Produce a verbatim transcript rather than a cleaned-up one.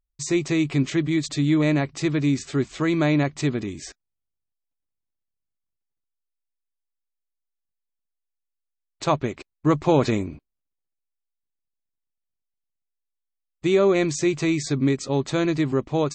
C T contributes to U N activities through three main activities. Reporting. The O M C T submits alternative reports,